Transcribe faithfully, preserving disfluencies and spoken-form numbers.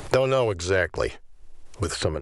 Don't know exactly, with some